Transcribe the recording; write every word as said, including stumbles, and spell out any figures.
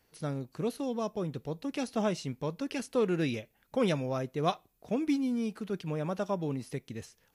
つなぐクロスオーバーポイントポッドキャスト配信ポッドキャストルルイへ。今夜もお相手はコンビニに行くときも山高帽にステッキです。